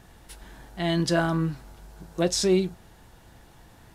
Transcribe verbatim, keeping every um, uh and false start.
And um, let's see